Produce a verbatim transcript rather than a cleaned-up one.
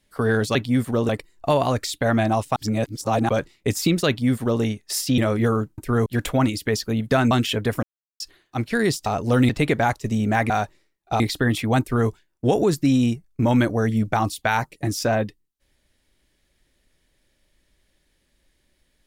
careers, like you've really like, oh, I'll experiment, I'll find it and slide now. But it seems like you've really seen, you know, you're through your twenties, basically. You've done a bunch of different things. I'm curious, uh, learning to take it back to the mag uh, uh, experience you went through. What was the moment where you bounced back and said,